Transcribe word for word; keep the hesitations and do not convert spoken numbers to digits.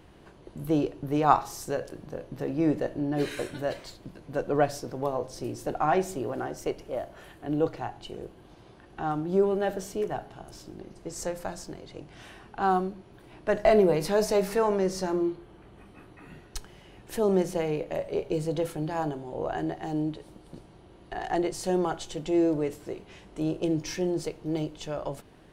the the us, the, the, the you that know that that the rest of the world sees, that I see when I sit here and look at you. Um, you will never see that person. It, it's so fascinating. Um, but anyway, so I say film is um, film is a, a is a different animal, and and and it's so much to do with the the intrinsic nature of